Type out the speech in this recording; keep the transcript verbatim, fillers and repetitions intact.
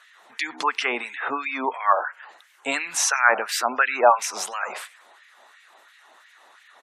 duplicating who you are inside of somebody else's life.